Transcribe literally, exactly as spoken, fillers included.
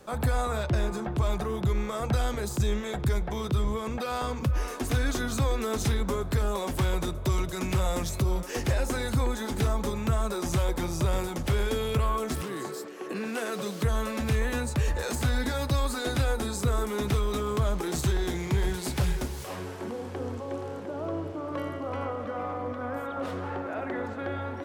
Около этим подругам отдам, с ними как будто Ван Дамм. Слышишь, звон наших бокалов, это только наш стол. Если хочешь грамм, то надо заказать пирожки. Нету границ, если готов слетать с нами, то давай пристегнись.